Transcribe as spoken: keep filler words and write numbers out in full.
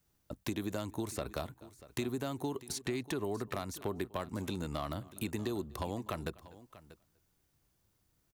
തിരുവിതാംകൂർ സർക്കാർ, Thiruvithamkoor state road transport ഡിപ്പാർട്ട്മെന്റിൽ നിന്നാണ് ഇതിന്റെ ഉദ്ഭവം കണ്ടെത്തുന്നത്.